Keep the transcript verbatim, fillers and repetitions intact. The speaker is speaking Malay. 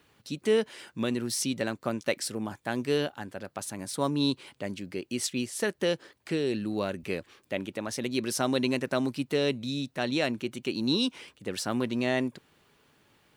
Kita menerusi dalam konteks rumah tangga antara pasangan suami dan juga isteri serta keluarga. Dan kita masih lagi bersama dengan tetamu kita di talian ketika ini. Kita bersama dengan